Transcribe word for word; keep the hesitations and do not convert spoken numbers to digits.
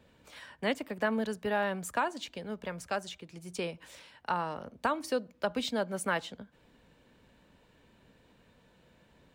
Знаете, когда мы разбираем сказочки, ну, прям сказочки для детей, там все обычно однозначно.